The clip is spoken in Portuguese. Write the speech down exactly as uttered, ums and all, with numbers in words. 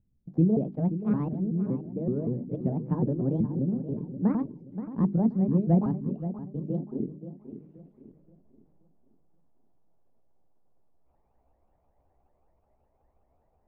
Aquela cara, aquela cara, mas a próxima vez vai dar certo.